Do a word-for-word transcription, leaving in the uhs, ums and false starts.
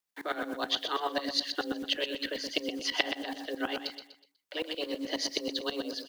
I watched all this from the tree twisting its head left and right, blinking and testing its wings